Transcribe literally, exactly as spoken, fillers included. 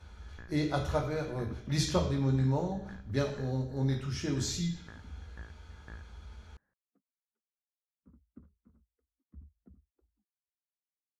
Et à travers euh, l'histoire des monuments, bien, on, on est touché aussi